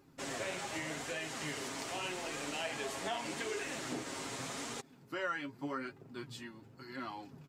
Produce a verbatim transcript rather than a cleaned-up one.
Thank you, thank you. Finally, the night has come to an end. Very important that you, you know,